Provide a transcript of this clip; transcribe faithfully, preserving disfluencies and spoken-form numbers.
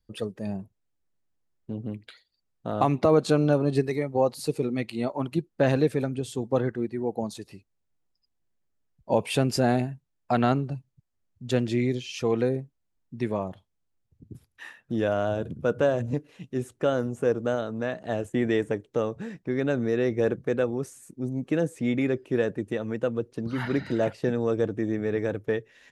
चलते हैं। हम्म हम्म, हाँ। अमिताभ बच्चन ने अपनी जिंदगी में बहुत सी फिल्में की हैं, उनकी पहली फिल्म जो सुपर हिट हुई थी वो कौन सी थी? ऑप्शंस हैं आनंद, जंजीर, शोले, दीवार। यार पता है इसका आंसर ना मैं ऐसे ही दे सकता हूँ, क्योंकि ना मेरे घर पे ना वो स- उनकी ना सीडी रखी रहती थी, अमिताभ बच्चन की पूरी कलेक्शन हुआ करती थी मेरे घर पे।